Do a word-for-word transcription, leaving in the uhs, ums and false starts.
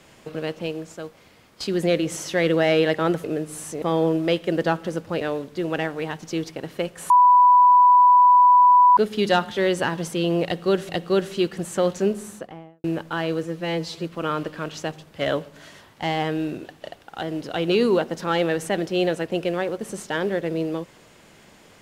about things. So she was nearly straight away, like on the phone, making the doctor's appointment, you know, doing whatever we had to do to get it fixed. A good few doctors, after seeing a good, a good few consultants, um, I was eventually put on the contraceptive pill. Um, and I knew at the time, I was seventeen, I was like thinking, right, well, this is standard. I mean, most